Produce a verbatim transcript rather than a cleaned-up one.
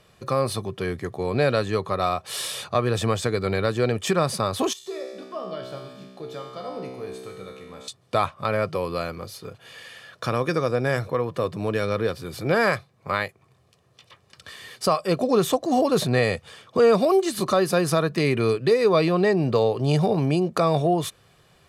観測という曲をねラジオから浴び出しましたけどね、ラジオネームチュラさん、そしてルパンがしたのじっこちゃんからもリクエストいただきました。ありがとうございます。カラオケとかでねこれを歌うと盛り上がるやつですね。はい。さあ、えここで速報ですね。え本日開催されているれいわよねんど日本民間放送